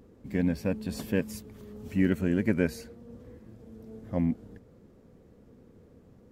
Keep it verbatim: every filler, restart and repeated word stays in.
Goodness, that just fits beautifully. Look at this. How